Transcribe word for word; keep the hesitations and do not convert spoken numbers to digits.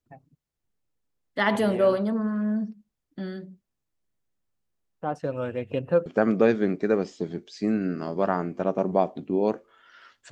Ra trường rồi nhưng ừ. ra trường rồi cái kiến thức. بتعمل دايفنج كده بس في بسين عبارة عن تلات أربع أدوار